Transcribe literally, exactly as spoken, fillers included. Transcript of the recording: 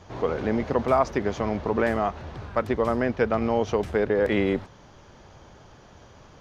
Le microplastiche sono un problema particolarmente dannoso per i